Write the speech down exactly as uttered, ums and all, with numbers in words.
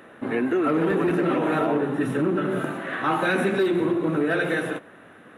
రెండు చేశాను. ఆ క్యాసెట్లో ఇప్పుడు కొన్ని వేల క్యాసెట్